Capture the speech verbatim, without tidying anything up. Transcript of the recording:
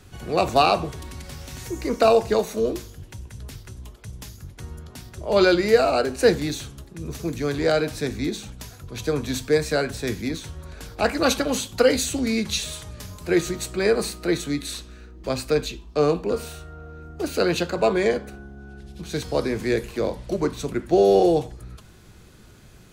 um lavabo, um quintal aqui ao fundo. Olha, ali é a área de serviço. No fundinho ali é a área de serviço. Nós temos dispensa e área de serviço. Aqui nós temos três suítes. Três suítes plenas, três suítes bastante amplas. Um excelente acabamento. Como vocês podem ver aqui, ó, cuba de sobrepor.